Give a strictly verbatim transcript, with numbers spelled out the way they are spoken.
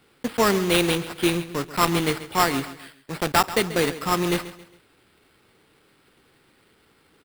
The uniform naming scheme for communist parties was adopted by the Communist